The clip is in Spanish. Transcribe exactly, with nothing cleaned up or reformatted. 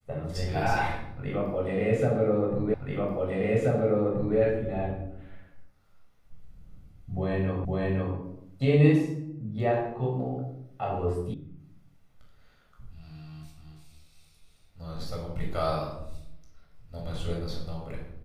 Entonces, Sí, sí. ah, le iba a poner esa, pero dudé, le iba a poner esa, pero dudé al final. Bueno, bueno. ¿Quién es Giacomo Agostini? Mm, no, está complicada. No me suena ese nombre.